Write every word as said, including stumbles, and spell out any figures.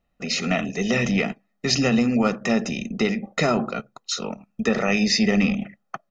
tradicional del área es la lengua tati del Cáucaso de raíz iraní.